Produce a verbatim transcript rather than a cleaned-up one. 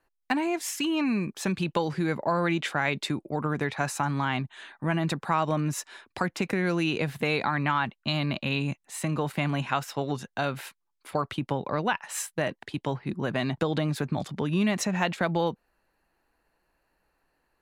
And I have seen some people who have already tried to order their tests online run into problems, particularly if they are not in a single-family household of four people or less, that people who live in buildings with multiple units have had trouble.